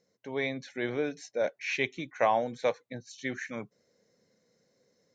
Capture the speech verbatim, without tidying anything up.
Twain reveals the shaky grounds of institutional